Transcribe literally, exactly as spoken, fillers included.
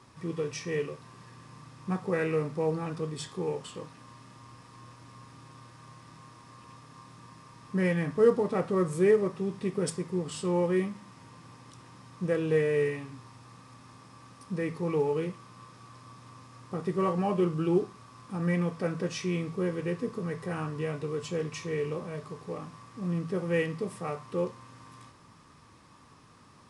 più dal cielo, ma quello è un po' un altro discorso. Bene, poi ho portato a zero tutti questi cursori delle, dei colori, in particolar modo il blu a meno ottantacinque, vedete come cambia dove c'è il cielo, ecco qua, un intervento fatto